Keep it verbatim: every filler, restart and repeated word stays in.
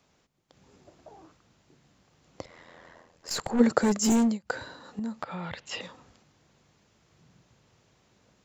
сколько денег на карте